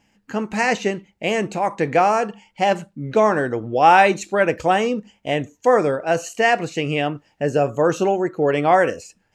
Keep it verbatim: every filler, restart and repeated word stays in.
Compassion and Talk to God have garnered widespread acclaim and further establishing him as a versatile recording artist.